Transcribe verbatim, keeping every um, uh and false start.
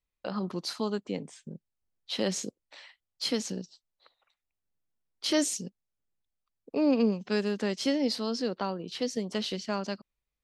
呃很不错的点子，确实，确实，确实，嗯嗯，对对对，其实你说的是有道理，确实你在学校在